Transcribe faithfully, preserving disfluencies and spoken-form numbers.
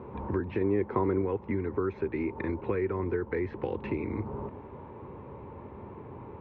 Virginia Commonwealth University and played on their baseball team.